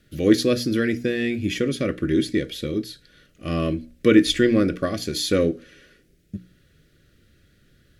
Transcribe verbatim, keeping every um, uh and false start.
voice lessons or anything. He showed us how to produce the episodes, um, but it streamlined the process. So